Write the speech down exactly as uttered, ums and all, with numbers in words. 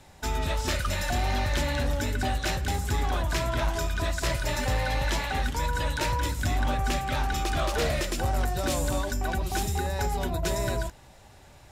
Just shake that ass, bitch, and let me see what you got. Just shake that ass, bitch, and let me see what you got. Go ahead. What up, dog, ho? I wanna see your ass on the dance.